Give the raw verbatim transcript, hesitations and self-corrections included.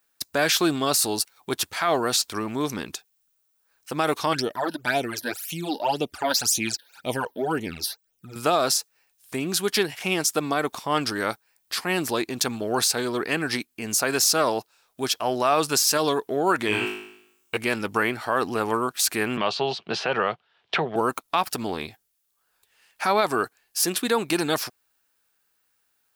especially muscles which power us through movement. The mitochondria are the batteries that fuel all the processes of our organs. Thus, things which enhance the mitochondria translate into more cellular energy inside the cell, which allows the cellular organ, again the brain, heart, liver, skin, muscles, et cetera, to work optimally. However, since we don't get enough